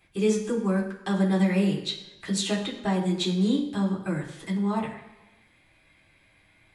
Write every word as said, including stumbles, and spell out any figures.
It is the work of another age, constructed by the Jinni of earth and water.